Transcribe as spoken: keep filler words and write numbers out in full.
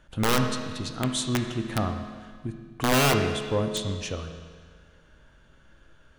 Tonight it is absolutely calm, with glorious bright sunshine.